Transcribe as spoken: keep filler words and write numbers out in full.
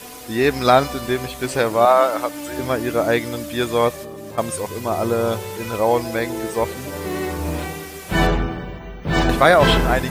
In jedem Land, in dem ich bisher war, hatten sie immer ihre eigenen Biersorten und haben es auch immer alle in rauen Mengen gesoffen. Ich war ja auch schon einige